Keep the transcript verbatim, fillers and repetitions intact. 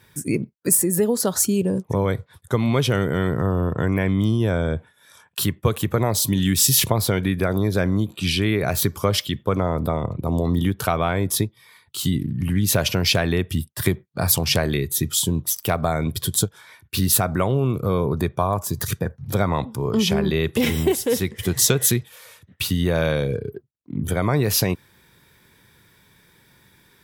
C'est, c'est zéro sorcier, là. Ouais, ouais. Comme moi, j'ai un, un, un, un ami euh, qui est pas qui est pas dans ce milieu-ci. Je pense que c'est un des derniers amis que j'ai assez proche qui est pas dans, dans, dans mon milieu de travail, tu sais. Qui, lui, s'est acheté un chalet, puis il trippe à son chalet, tu sais, puis c'est une petite cabane, puis tout ça. Puis sa blonde, euh, au départ, tu sais, trippait vraiment pas. Mm-hmm. Chalet, puis mystique, puis tout ça, tu sais. Puis euh, vraiment, il y a cinq